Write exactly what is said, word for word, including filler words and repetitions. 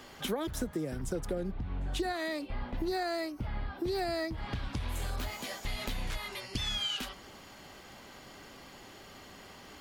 drops at the end. So it's going yang, yang, yang.